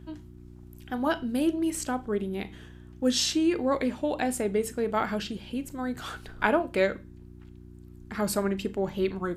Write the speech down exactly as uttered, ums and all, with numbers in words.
And what made me stop reading it was she wrote a whole essay basically about how she hates Marie Kondo. I don't get how so many people hate Marie